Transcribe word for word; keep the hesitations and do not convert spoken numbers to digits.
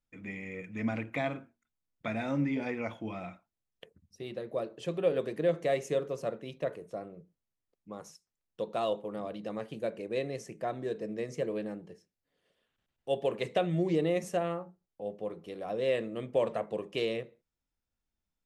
de, de marcar para dónde iba a ir la jugada. Sí, tal cual. Yo creo, lo que creo es que hay ciertos artistas que están más tocados por una varita mágica que ven ese cambio de tendencia, lo ven antes. O porque están muy en esa, o porque la ven, no importa por qué,